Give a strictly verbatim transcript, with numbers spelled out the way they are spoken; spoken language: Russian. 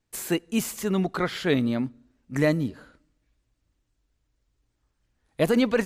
с истинным украшением для них. Это не